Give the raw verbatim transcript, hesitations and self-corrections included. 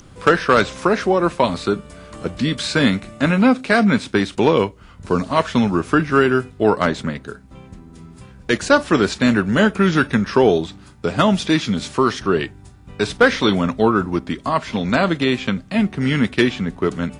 pressurized freshwater faucet, a deep sink, and enough cabinet space below for an optional refrigerator or ice maker. Except for the standard MarCruiser controls, the helm station is first rate, especially when ordered with the optional navigation and communication equipment